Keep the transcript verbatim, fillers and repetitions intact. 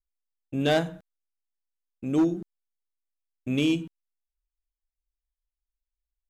न, नु, नी।